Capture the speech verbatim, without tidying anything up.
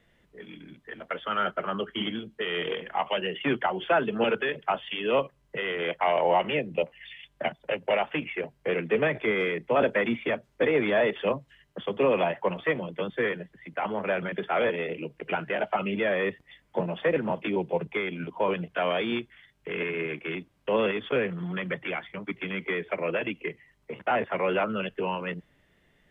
el, la persona de Fernando Gil eh, ha fallecido, causal de muerte ha sido eh, ahogamiento eh, por asfixia, pero el tema es que toda la pericia previa a eso nosotros la desconocemos, entonces necesitamos realmente saber. Eh, lo que plantea la familia es conocer el motivo por qué el joven estaba ahí, eh, que todo eso es una investigación que tiene que desarrollar y que está desarrollando en este momento.